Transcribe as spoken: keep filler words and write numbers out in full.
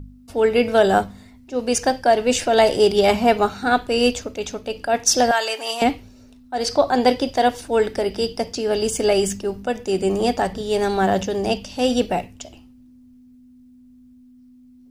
Folded वाला जो भी इसका कर्विश वाला एरिया है वहाँ पे छोटे छोटे कट्स लगा लेने हैं और इसको अंदर की तरफ फोल्ड करके कच्ची वाली सिलाई इसके ऊपर दे देनी है ताकि ये ना हमारा जो नेक है ये बैठ जाए।